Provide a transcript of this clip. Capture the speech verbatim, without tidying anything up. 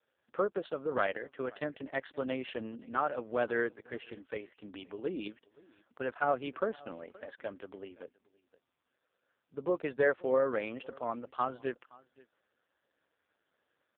purpose of the writer to attempt an explanation not of whether the Christian faith can be believed, but of how he personally has come to believe it. The book is therefore arranged upon the positive